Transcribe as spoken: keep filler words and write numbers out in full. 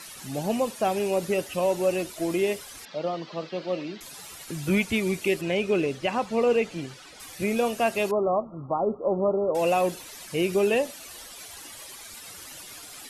मोहम्मद सामी मध्य छह ओवर कोड़े रन खर्च कर दुईटी विकेट नहीं गले जहाँ फल कि श्रीलंका केवल बाईस ओवर ऑल आउट हो गले।